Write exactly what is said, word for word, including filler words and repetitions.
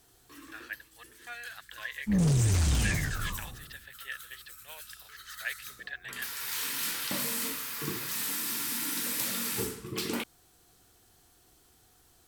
Nach einem Unfall am Dreieck staut sich der Verkehr in Richtung Norden auf zwei Kilometern Länge.